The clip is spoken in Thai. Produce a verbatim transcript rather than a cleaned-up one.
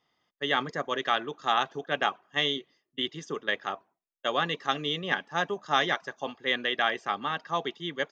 พยายามที่จะบริการลูกค้าทุกระดับให้ดีที่สุดเลยครับแต่ว่าในครั้งนี้เนี่ยถ้าลูกค้าอยากจะคอมเพลนใดๆสามารถเข้าไปที่เว็บ